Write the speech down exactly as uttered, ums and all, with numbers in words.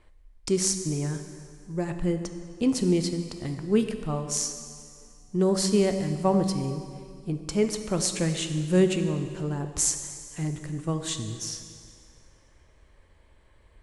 dyspnea, rapid, intermittent and weak pulse, nausea and vomiting, intense prostration verging on collapse, and convulsions.